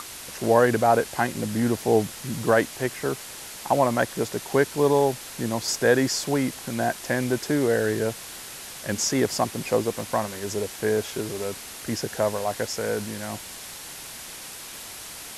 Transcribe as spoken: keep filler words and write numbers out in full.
that's worried about it painting a beautiful, great picture. I want to make just a quick little, you know, steady sweep in that ten to two area and see if something shows up in front of me. Is it a fish? Is it a piece of cover? Like I said, you know.